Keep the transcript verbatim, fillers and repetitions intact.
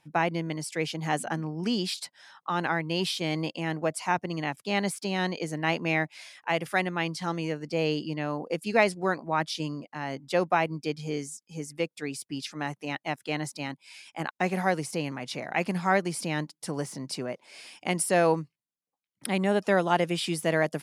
Biden administration has unleashed on our nation, and what's happening in Afghanistan is a nightmare. I had a friend of mine tell me the other day, you know, if you guys weren't watching, uh, Joe Biden did his his victory speech from Af- Afghanistan, and I could hardly stay in my chair. I can hardly stand to listen to it. And so I know that there are a lot of issues that are at the